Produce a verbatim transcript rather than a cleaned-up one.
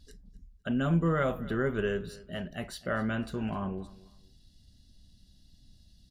A number of derivatives and experimental models.